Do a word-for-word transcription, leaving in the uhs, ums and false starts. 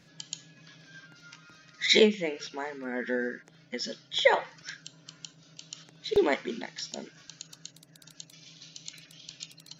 She thinks my murder is a joke. She might be next then.